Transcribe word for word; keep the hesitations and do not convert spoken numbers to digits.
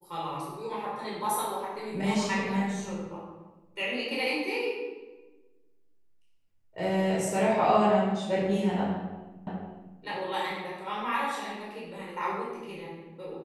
وخلاص، وبيقوموا حاطين البصل وحاطين الثوم ماشي عليها في ماشي. الشوربه. تعملي كده انت؟ أه الصراحة اه انا مش برميها لا. لا والله انا بك ما ما اعرفش، انا بكبها، انا اتعودت كده.